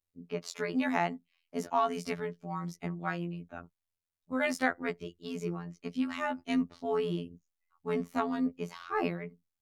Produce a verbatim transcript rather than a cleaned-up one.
get straight in your head is all these different forms and why you need them. We're going to start with the easy ones. If you have employees, when someone is hired,